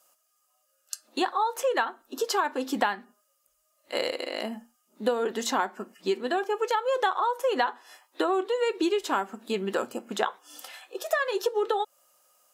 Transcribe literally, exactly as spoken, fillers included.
Ya altı ile iki çarpı ikiden e, dördü çarpıp yirmi dört yapacağım ya da altı ile dördü ve biri çarpıp yirmi dört yapacağım. iki tane iki burada